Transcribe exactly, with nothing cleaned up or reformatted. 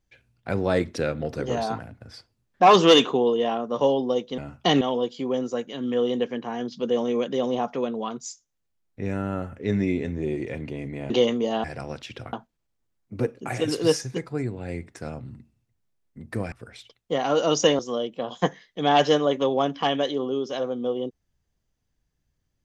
I liked uh, Multiverse yeah. of Madness. That was really cool. Yeah, the whole like you know, yeah. and no, like he wins like a million different times, but they only they only have to win once. Yeah, in the in the end game, yeah. Game, yeah. I'll let you talk. Yeah. But I so specifically this, liked. Um, go ahead first. Yeah, I, I was saying, I was like, uh, imagine like the one time that you lose out of a million.